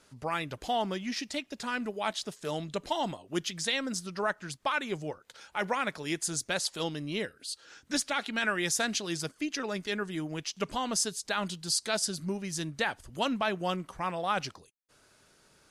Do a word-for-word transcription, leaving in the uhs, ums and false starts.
Brian De Palma, you should take the time to watch the film De Palma, which examines the director's body of work. Ironically, it's his best film in years. This documentary essentially is a feature-length interview in which De Palma sits down to discuss his movies in depth, one by one chronologically.